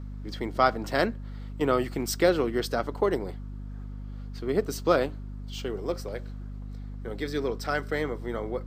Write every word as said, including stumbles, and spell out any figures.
between five and ten, you know, you can schedule your staff accordingly. So we hit display to show you what it looks like. You know, it gives you a little time frame of, you know, what